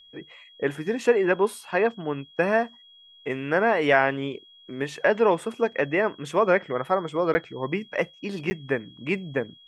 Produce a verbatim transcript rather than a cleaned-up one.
الفطير الشرقي ده بص حاجه في منتهى ان انا يعني مش قادر اوصف لك قد ايه مش بقدر اكله، انا فعلا مش بقدر اكله، هو بيبقى تقيل جدا جدا.